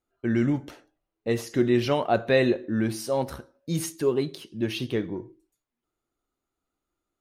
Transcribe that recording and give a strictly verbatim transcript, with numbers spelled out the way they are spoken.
Le Loop est ce que les gens appellent le centre historique de Chicago.